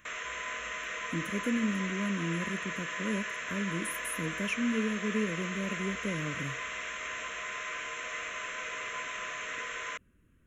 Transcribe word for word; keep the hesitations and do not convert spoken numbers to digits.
Entretenimenduan oinarritutakoek, aldiz, zailtasun gehiagori egin behar diote aurre.